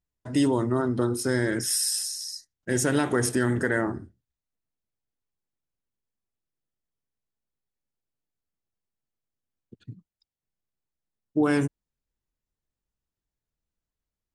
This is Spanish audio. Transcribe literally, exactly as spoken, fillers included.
activo, ¿no? Entonces, esa es la cuestión, creo. Pues